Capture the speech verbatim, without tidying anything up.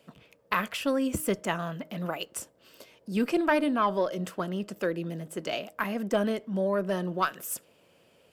Actually sit down and write. You can write a novel in twenty to thirty minutes a day. I have done it more than once.